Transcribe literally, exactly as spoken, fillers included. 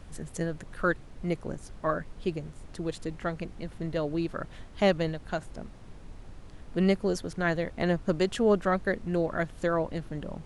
instead of the curt Nicholas or Higgins to which the drunken infidel Weaver had been accustomed. But Nicholas was neither an habitual drunkard nor a thorough infidel.